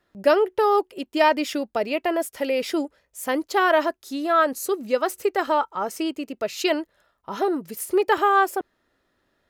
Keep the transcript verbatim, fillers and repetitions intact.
गङ्ग्टोक् इत्यादिषु पर्यटनस्थलेषु सञ्चारः कियान् सुव्यवस्थितः आसीदिति पश्यन् अहं विस्मितः आसम्।